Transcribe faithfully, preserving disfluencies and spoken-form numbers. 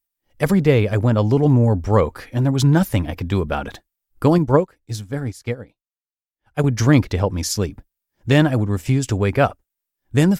Every day I went a little more broke, and there was nothing I could do about it. Going broke is very scary. I would drink to help me sleep. Then I would refuse to wake up. Then the